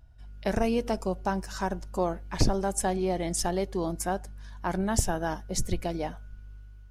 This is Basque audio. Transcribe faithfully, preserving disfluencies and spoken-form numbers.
Erraietako punk hardcore asaldatzailearen zaletuontzat arnasa da Estricalla.